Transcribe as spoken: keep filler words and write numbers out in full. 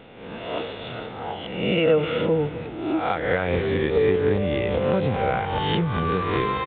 Eu sou H S C N E. Pode entrar. Que mundo é seu?